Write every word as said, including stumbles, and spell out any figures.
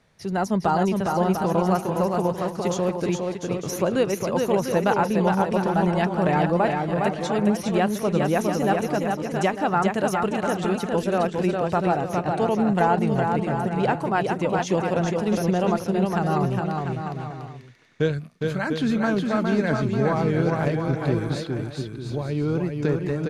si s názvom Pálenica slovenského rozhlasu celkovo ste človek, ktorý sleduje veci okolo seba, aby mohol potom na ne nejako reagovať. Taký človek musí viac sledovať. Ja som si napríklad vďaka vám teraz prvýkrát v živote pozerala klip Paparazzi. A to robím v rádiu napríklad. Vy ako máte tie oči otvorené, ktorým smerom a ktorým kanálom? Francúzi majú dva výrazy. Voyeur a écouteuse. Voyeur, to je ten,